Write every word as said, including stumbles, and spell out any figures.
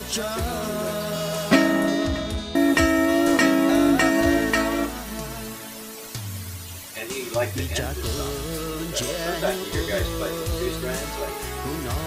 And you like the end of the song. Sometimes you hear guys play some two strands like